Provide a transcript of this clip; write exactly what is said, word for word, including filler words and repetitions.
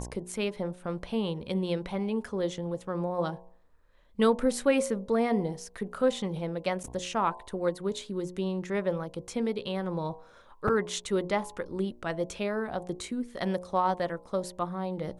facts could save him from pain in the impending collision with Romola. No persuasive blandness could cushion him against the shock towards which he was being driven like a timid animal, urged to a desperate leap by the terror of the tooth and the claw that are close behind it.